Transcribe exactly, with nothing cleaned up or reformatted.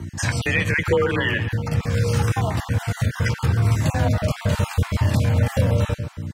You need to record me.